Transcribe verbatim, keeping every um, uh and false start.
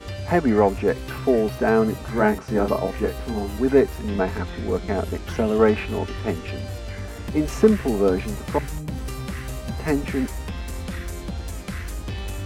Heavier object falls down, it drags the other object along with it, and you may have to work out the acceleration or the tension. In simple versions, the tension